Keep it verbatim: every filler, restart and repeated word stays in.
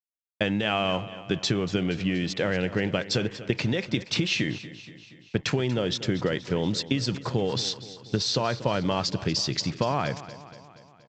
And now the two of them have used Ariana Greenblatt. So the, the connective tissue between those two great films is, of course, the sci-fi masterpiece sixty-five.